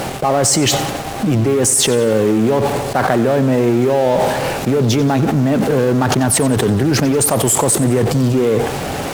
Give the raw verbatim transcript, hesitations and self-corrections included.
pavarësisht idejes që jo ta kalojme, jo, jo të gjejmë makinacione të ndryshme, jo status quo mediatike